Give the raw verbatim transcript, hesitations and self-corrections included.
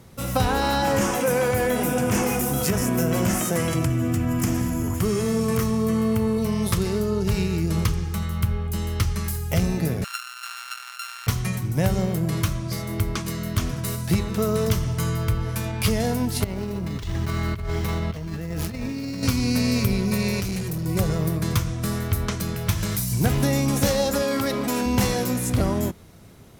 Fire burning just the same. Wounds will heal. Anger mellows. People can change, and they leave yellow. Nothing's ever written in stone.